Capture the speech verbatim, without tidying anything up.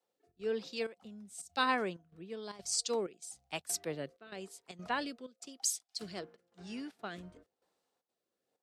You'll hear inspiring real-life stories, expert advice, and valuable tips to help you find